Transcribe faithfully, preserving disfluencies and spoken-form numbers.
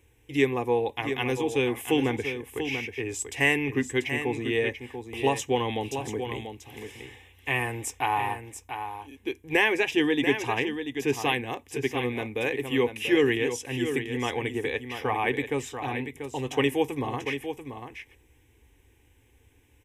medium level, and, and there's also full membership, which is ten group coaching calls a year, plus one-on-one time with me. And, uh, and uh, now is actually a really good time really good to time sign up, to, to become a member up, if you're member, curious if you're and you think you might want to give it a try, because, um, because on the twenty-fourth of March,